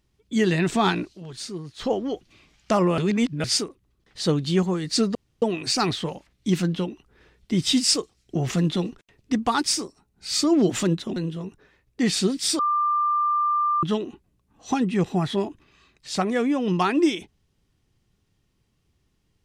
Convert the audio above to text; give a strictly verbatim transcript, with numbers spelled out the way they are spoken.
一连犯五次错误，到了第六次，手机会自动上锁一分钟，第七次五分钟，第八次十五分钟，第十次钟。换句话说，想要用蛮力